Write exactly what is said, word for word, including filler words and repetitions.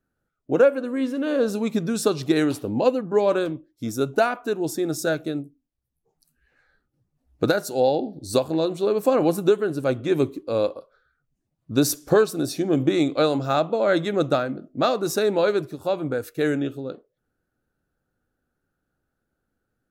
Whatever the reason is, we could do such gerus. The mother brought him, he's adopted, we'll see in a second. But that's all. What's the difference if I give a, uh, this person, this human being, olam haba, or I give him a diamond?